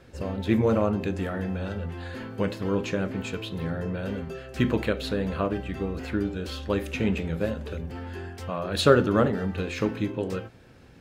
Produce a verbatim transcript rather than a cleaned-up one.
So I even went on and did the Ironman and went to the World Championships in the Ironman, and people kept saying, how did you go through this life-changing event? And uh, I started the Running Room to show people that